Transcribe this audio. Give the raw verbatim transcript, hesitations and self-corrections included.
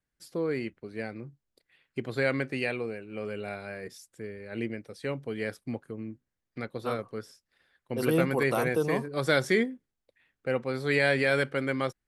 esto y pues ya, ¿no? Y pues obviamente ya lo de lo de la este alimentación, pues ya es como que un, una cosa Ah, pues es bien completamente diferente. importante, Sí, ¿no? o sea, sí, pero pues eso ya, ya depende más